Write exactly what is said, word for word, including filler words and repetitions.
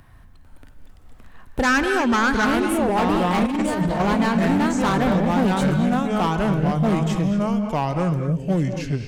પ્રાણીઓમાં દવાના ઘણા કારણો હોય છે. કારણો હોય છે. કારણો હોય છે.